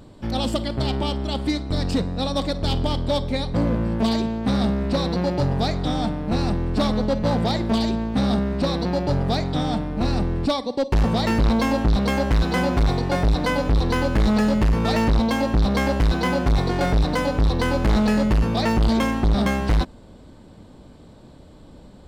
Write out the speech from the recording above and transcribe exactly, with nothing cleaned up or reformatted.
Ela só quer tapar traficante, ela não quer tapar qualquer um. Vai, ah, joga o bumbum, vai, ah, ah, joga o bumbum, vai, vai, ah, joga o bumbum, vai, ah, ah, joga o bumbum, vai, joga o bumbum, joga o bumbum, joga o bumbum, joga o bumbum, joga o bumbum, joga o bumbum, vai, joga o bumbum, joga o bumbum, joga o bumbum, joga o bumbum, joga o bumbum, joga o bumbum, vai, vai, ah.